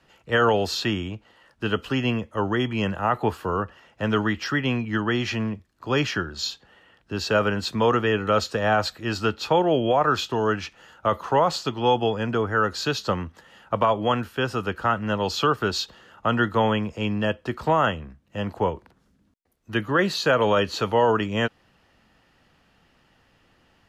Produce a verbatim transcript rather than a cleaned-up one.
Aral Sea, the depleting Arabian Aquifer, and the retreating Eurasian glaciers. This evidence motivated us to ask, is the total water storage across the global Indo-Heric system, about one-fifth of the continental surface, undergoing a net decline? End quote. The GRACE satellites have already answered